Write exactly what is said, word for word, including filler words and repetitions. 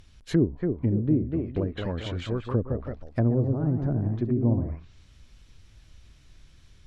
Two, indeed, of Blake's horses were crippled, and it was high time to be going.